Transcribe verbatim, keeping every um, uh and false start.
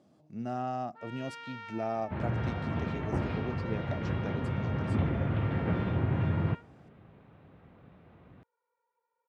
na wnioski dla praktyki takiego zwykłego człowieka, czyli tego, co nas interesuje.